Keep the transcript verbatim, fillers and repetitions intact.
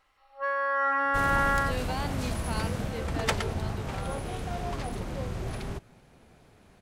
Giovanni parte per una domanda.